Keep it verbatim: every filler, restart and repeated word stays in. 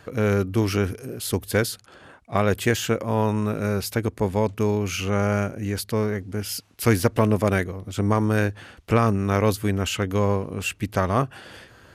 duży sukces, ale cieszy on z tego powodu, że jest to jakby coś zaplanowanego, że mamy plan na rozwój naszego szpitala,